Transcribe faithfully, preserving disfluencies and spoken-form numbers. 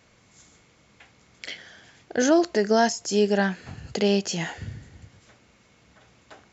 желтый глаз тигра третья